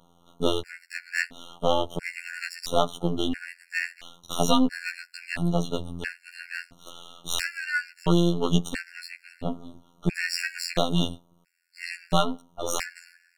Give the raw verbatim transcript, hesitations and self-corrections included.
가장 한 가지가 있는데 거의 뭐 이틀 그 시간이 일인당